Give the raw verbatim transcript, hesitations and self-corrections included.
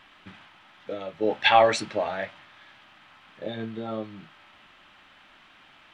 uh, volt power supply, and um,